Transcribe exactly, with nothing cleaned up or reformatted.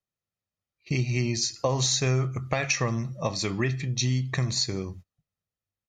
He is also a patron of the Refugee Council.